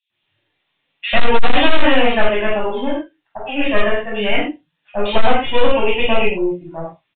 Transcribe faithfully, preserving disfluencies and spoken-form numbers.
El govern de la Generalitat de Catalunya ha publicat recentment el Pla d'Acció de Política Lingüística.